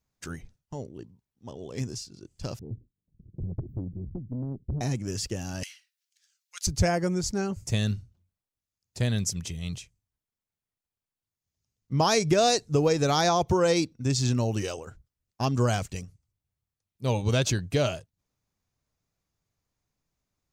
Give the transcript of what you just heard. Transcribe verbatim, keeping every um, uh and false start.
Holy moly, this is a tough one. Tag this guy. What's the tag on this now? ten. ten and some change. My gut, the way that I operate, this is an old yeller. I'm drafting. No, well, that's your gut.